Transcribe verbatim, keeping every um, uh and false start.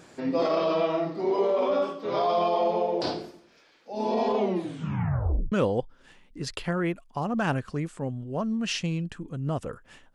Mill is carried automatically from one machine to another.